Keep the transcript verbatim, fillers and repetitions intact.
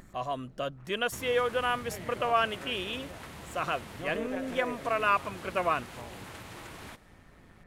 अहं तद्दिनस्य योजनां विस्मृतवान् इति सः व्यङ्ग्यं प्रलापं कृतवान्।